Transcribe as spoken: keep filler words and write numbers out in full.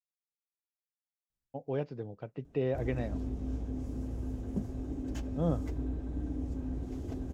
お、おやつでも買ってきてあげなよ。うん。